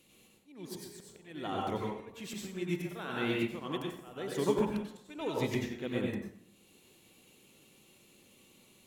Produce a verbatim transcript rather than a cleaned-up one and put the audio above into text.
E nell'altro, ci sono i mediterranei che sono a metà strada e sono più pelosi tipicamente.